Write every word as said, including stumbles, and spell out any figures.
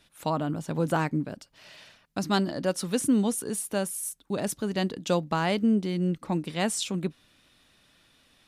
fordern, was er wohl sagen wird. Was man dazu wissen muss, ist, dass U S-Präsident Joe Biden den Kongress schon ge-